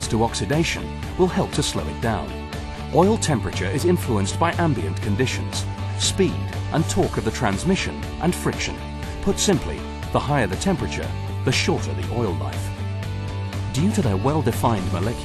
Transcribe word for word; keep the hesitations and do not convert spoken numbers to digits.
to oxidation will help to slow it down. Oil temperature is influenced by ambient conditions, speed and torque of the transmission and friction. Put simply, the higher the temperature, the shorter the oil life. Due to their well-defined molecular